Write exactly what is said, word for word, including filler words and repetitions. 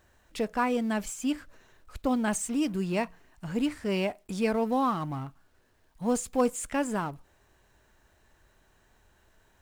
чекає на всіх, хто наслідує гріхи Єровоама. Господь сказав: